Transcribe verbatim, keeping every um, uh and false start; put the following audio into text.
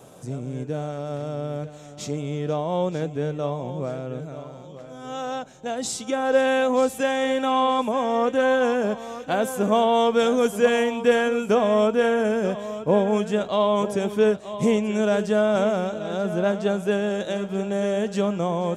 زیدن شیران دلاور لشگر حسین آماده، اصحاب حسین دل داده، اوج عاطفه هین رجز رجز ابن جناده.